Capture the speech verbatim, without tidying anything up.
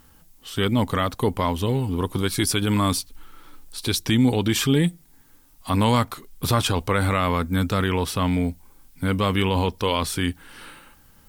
s jednou krátkou pauzou. V roku dvetisícsedemnásť ste z týmu odišli a Novák začal prehrávať, nedarilo sa mu, nebavilo ho to asi.